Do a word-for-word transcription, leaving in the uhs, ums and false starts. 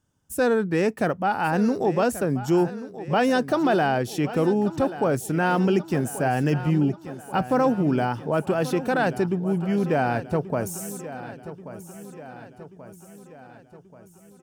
Ƙasar da ya karɓa a hannun Obasanjo bayan ya kammala shekaru takwas na mulkinsa na biyu a farar hula, wato a shekara ta dubu biyu da takwas.